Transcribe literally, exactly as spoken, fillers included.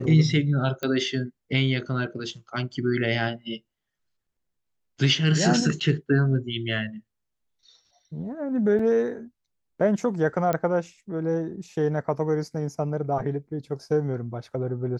En sevdiğin arkadaşın, en yakın arkadaşın, kanki böyle yani. Dışarı sık Yani sık çıktığın mı diyeyim yani. yani böyle ben çok yakın arkadaş böyle şeyine kategorisine insanları dahil etmeyi çok sevmiyorum. Başkaları böyle